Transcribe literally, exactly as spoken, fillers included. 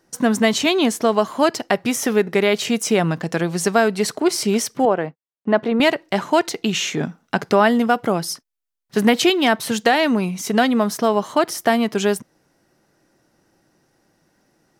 В собственном значении слово hot описывает горячие темы, которые вызывают дискуссии и споры. Например, a hot issue – актуальный вопрос. В значении обсуждаемый синонимом слова hot станет уже